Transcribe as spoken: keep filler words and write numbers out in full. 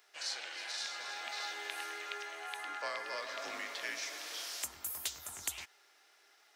biological mutations.